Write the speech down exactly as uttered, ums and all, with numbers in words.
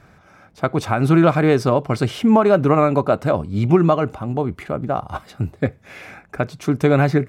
자꾸 잔소리를 하려 해서 벌써 흰머리가 늘어나는 것 같아요. 이불 막을 방법이 필요합니다 하셨는데 같이 출퇴근하실